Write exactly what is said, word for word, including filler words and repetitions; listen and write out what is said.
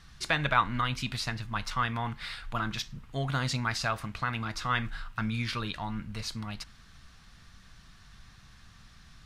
spend about ninety percent of my time on. When I'm just organizing myself and planning my time, I'm usually on this My Time.